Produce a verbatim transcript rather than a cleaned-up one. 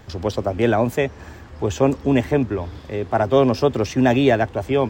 Por supuesto también la ONCE pues son un ejemplo eh, para todos nosotros y una guía de actuación.